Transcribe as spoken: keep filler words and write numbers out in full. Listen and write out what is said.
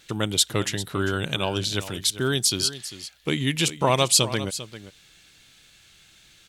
tremendous coaching career and all these different experiences. But you just brought up something that